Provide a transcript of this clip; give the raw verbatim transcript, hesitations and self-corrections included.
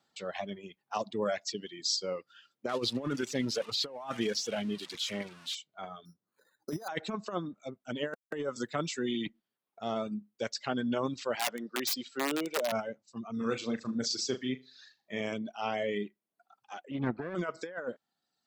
or had any outdoor activities. So that was one of the things that was so obvious that I needed to change. Um, but yeah, I come from a, an area of the country um, that's kind of known for having greasy food. Uh, from, I'm originally from Mississippi, and I, I, you know, growing up there,